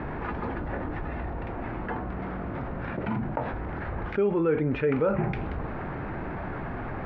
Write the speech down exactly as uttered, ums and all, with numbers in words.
Fill the loading chamber.